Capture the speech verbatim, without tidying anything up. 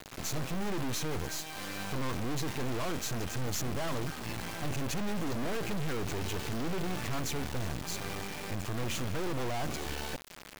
It's a community service. Promote music and the arts in the Tennessee Valley, and continue the American heritage of community concert bands. Information available at